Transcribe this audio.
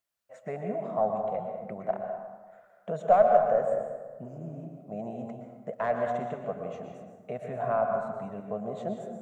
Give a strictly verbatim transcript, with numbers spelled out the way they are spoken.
explain you how we can do that. To start with this, we need the administrative permissions. If you have the superior permissions,